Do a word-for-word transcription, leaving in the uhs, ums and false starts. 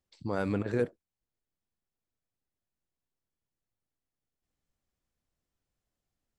ما- من غير.